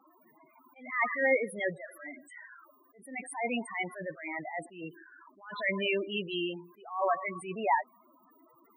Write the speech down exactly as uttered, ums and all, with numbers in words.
And Acura is no different. It's an exciting time for the brand as we launch our new E V, the all-electric Z D X.